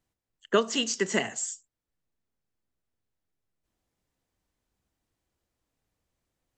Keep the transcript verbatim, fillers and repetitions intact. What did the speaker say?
Go teach the test.